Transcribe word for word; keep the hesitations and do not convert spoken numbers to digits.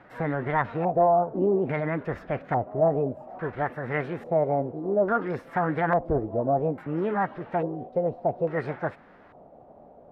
scenografię do innych elementów spektaklu, więc współpraca z reżyserem, no w ogóle z całą dramaturgią, no więc nie ma tutaj czegoś takiego, że to